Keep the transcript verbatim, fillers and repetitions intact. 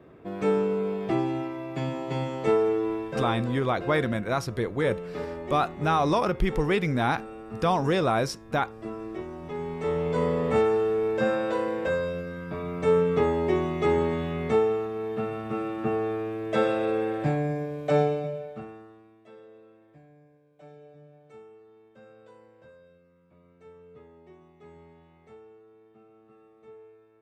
line, you're like, wait a minute, that's a bit weird. But now a lot of the people reading that don't realize that